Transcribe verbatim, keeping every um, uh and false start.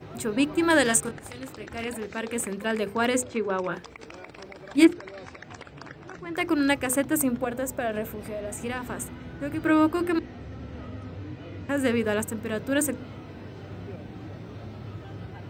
víctima de las condiciones precarias del Parque Central de Juárez, Chihuahua. Y es no cuenta con una caseta sin puertas para refugio de las jirafas, lo que provocó que debido a las temperaturas